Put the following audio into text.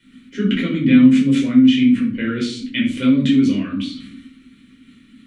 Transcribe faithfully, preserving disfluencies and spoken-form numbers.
tripped coming down from the flying machine from Paris, and fell into his arms.